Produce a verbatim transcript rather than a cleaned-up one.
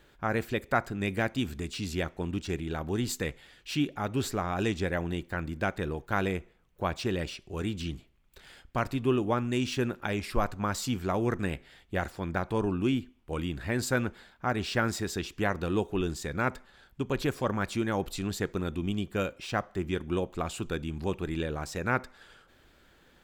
a reflectat negativ decizia conducerii laboriste și a dus la alegerea unei candidate locale cu aceleași origini. Partidul One Nation a eșuat masiv la urne, iar fondatorul lui, Pauline Hanson, are șanse să-și piardă locul în Senat, după ce formațiunea obținuse până duminică șapte virgulă opt la sută din voturile la Senat,